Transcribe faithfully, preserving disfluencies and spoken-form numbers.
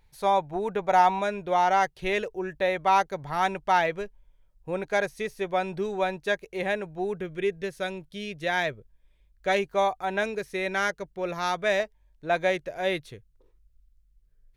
सँ बूढ़ ब्राह्मण द्वारा खेल उलटयबाक भान पाबि हुनकर शिष्य बंधु वंशक एहन बूढ़ वृद्ध सङ की जायब, कहि कऽ अनङ्ग सेनाक पोल्हाबय लगैत अछि।